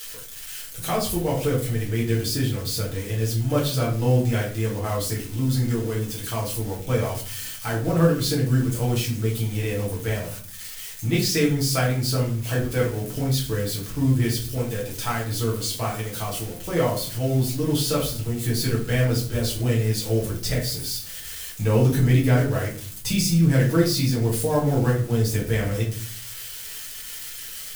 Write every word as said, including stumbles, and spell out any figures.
The College Football Playoff Committee made their decision on Sunday, and as much as I loathe the idea of Ohio State losing their way to the College Football Playoff, I one hundred percent agree with O S U making it in over Bama. Nick Saban citing some hypothetical point spreads to prove his point that the Tide deserve a spot in the College Football Playoffs holds little substance when you consider Bama's best win is over Texas. No, the committee got it right. T C U had a great season with far more ranked wins than Bama. It,